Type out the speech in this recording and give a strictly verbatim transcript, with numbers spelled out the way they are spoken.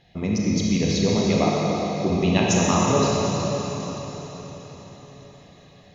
Moments d'inspiració medieval, combinats amb altres